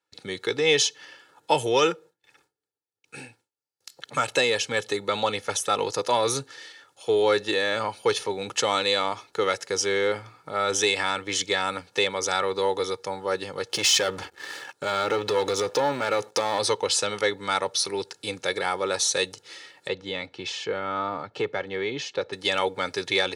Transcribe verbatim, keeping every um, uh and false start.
működés, ahol már teljes mértékben manifestálódhat az, hogy hogy fogunk csalni a következő zé há-n, vizsgán, témazáró dolgozaton, vagy, vagy kisebb röbb dolgozaton, mert ott az okos szemüvegben már abszolút integrálva lesz egy, egy ilyen kis képernyő is, tehát egy ilyen augmented reality